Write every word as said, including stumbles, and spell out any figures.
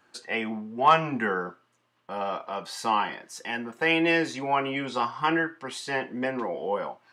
a wonder uh, of science. And the thing is, you want to use one hundred percent mineral oil.